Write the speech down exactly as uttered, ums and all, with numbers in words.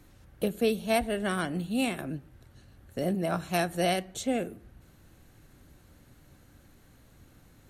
If he had it on him, then they'll have that too.